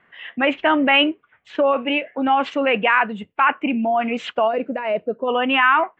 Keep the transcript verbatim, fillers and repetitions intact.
mas também sobre o nosso legado de patrimônio histórico da época colonial